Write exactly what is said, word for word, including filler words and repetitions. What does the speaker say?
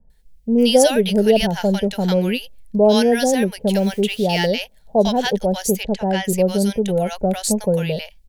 নিজৰ দীঘলীয়া ভাষণটো সামৰি বনৰজাৰ মুখ্যমন্ত্ৰী শিয়ালে সভাত উপস্থিত থকা জীৱ-জন্তুবোৰক প্ৰশ্ন কৰিলে।